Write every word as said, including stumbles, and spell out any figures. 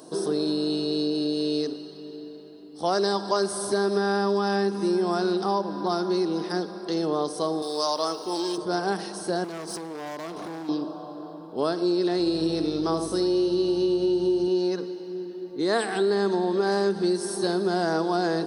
بصير خلق السماوات والأرض بالحق وصوركم فأحسن صوركم وإليه المصير يعلم ما في السماوات